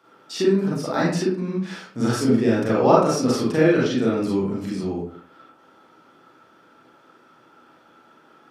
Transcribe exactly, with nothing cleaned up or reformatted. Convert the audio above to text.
kannst du eintippen, dann sagst du irgendwie, ja, der Ort, das ist das Hotel, da steht dann so irgendwie so